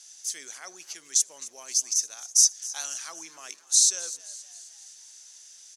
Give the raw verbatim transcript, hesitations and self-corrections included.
through how we can respond wisely to that and how we might serve